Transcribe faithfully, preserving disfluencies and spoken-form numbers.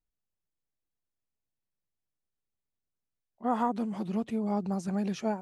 وهحضر محاضراتي واقعد مع زمايلي شويه